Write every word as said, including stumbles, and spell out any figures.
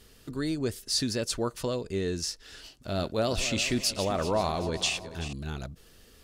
Agree with Suzette's workflow is, uh, well, she shoots a lot of RAW, which I'm not a